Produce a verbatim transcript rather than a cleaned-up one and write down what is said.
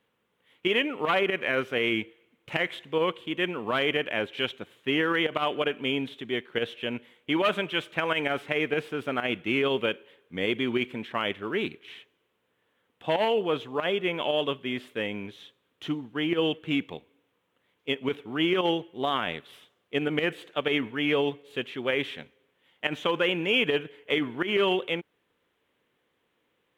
He didn't write it as a textbook. He didn't write it as just a theory about what it means to be a Christian. He wasn't just telling us, hey, this is an ideal that maybe we can try to reach. Paul was writing all of these things to real people, with real lives, in the midst of a real situation. And so they needed a real